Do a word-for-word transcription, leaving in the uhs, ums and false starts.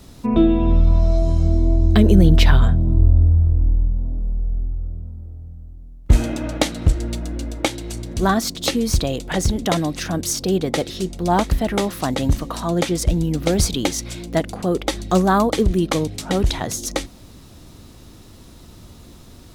I'm Elaine Cha. Last Tuesday, President Donald Trump stated that he'd block federal funding for colleges and universities that, quote, allow illegal protests